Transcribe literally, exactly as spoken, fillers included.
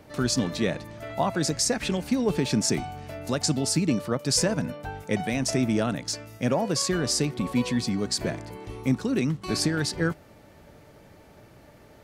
Personal Jet offers exceptional fuel efficiency, flexible seating for up to seven, advanced avionics, and all the Cirrus safety features you expect, including the Cirrus Air